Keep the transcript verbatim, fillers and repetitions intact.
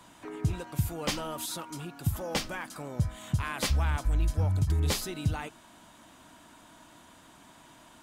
He looking for a love, something he could fall back on. Eyes wide when he walking through the city like